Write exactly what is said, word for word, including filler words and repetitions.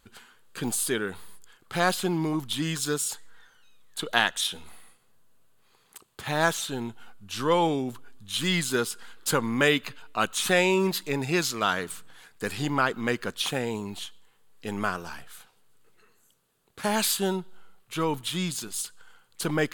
consider. Passion moved Jesus to action. Passion drove Jesus to make a change in his life that he might make a change in my life. Passion drove Jesus to make